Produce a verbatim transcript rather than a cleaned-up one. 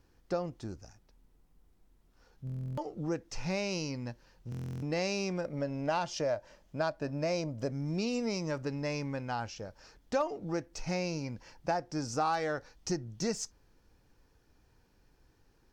Don't do that. Don't retain the name Menashe, not the name, the meaning of the name Menashe. Don't retain that desire to dis